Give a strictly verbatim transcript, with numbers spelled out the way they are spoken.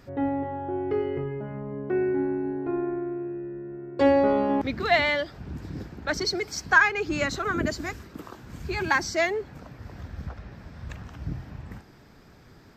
Miguel, was ist mit Steinen hier? Sollen wir das weg hier lassen?